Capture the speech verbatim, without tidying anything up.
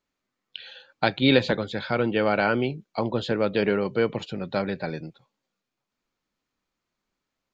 Aquí les aconsejaron llevar a Amy a un conservatorio europeo por su notable talento.